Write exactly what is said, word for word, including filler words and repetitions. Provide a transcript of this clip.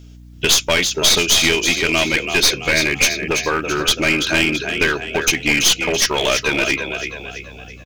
Despite the socio-economic disadvantage, the Burghers maintained their Portuguese cultural identity.